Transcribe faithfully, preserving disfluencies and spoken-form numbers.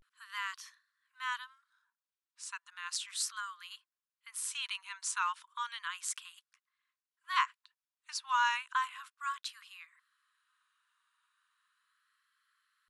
That, madam, said the master slowly, and seating himself on an ice cake, that is why I have brought you here.